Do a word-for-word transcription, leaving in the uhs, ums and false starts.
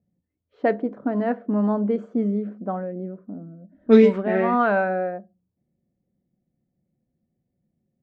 chapitre neuf, moment décisif dans le livre. Euh, oui. Où vraiment... Euh,